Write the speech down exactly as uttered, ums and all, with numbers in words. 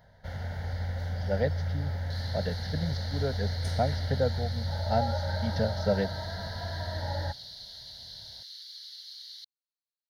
Saretzky war der Zwillingsbruder des Gesangspädagogen Hans-Dieter Saretzky.